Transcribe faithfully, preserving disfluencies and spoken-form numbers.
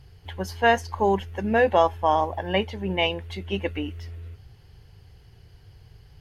It was first called the "mobile file" and later renamed to Gigabeat.